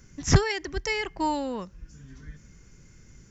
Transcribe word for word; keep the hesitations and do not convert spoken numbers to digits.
танцует бутырку